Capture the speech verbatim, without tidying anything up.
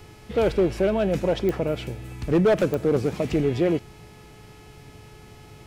Считаю, что соревнования прошли хорошо. Ребята, которые захотели, взяли